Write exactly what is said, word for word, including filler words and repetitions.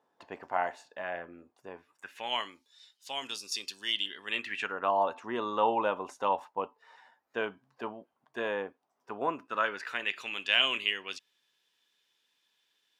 to pick apart. Um, the the form form doesn't seem to really run into each other at all. It's real low level stuff. But the the the the one that I was kind of coming down here was